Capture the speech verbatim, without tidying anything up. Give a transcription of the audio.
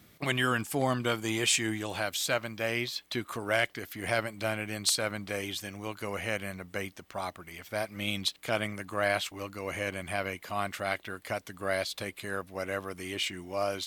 When you're informed of the issue, you'll have seven days to correct. If you haven't done it in seven days, then we'll go ahead and abate the property. If that means cutting the grass, we'll go ahead and have a contractor cut the grass, take care of whatever the issue was,